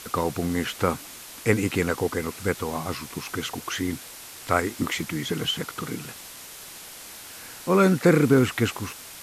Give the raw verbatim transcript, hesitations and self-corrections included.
kaupungista. En ikinä kokenut vetoa asutuskeskuksiin tai yksityiselle sektorille. Olen terveyskeskus